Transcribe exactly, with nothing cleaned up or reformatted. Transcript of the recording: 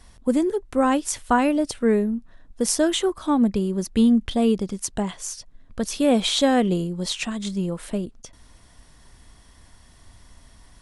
Within the bright, firelit room, the social comedy was being played at its best, but here surely was tragedy or fate.